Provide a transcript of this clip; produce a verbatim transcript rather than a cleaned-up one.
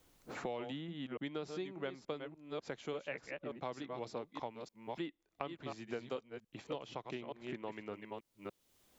For Lee, witnessing rampant sexual acts in public was a complete, unprecedented, if not shocking, phenomenon.